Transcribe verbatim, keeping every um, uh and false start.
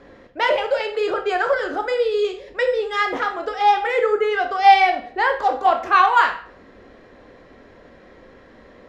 แม่เห็นตัวเองดีคนเดียวแล้วคนอื่นเขาไม่มีไม่มีงานทำเหมือนตัวเองไม่ได้ดูดีแบบตัวเองแล้วกดกดเขาอ่ะ